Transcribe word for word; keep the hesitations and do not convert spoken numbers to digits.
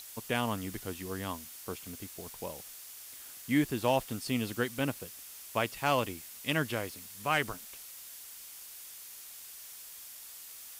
look down on you because you are young. First Timothy four twelve. Youth is often seen as a great benefit. Vitality, energizing, vibrant.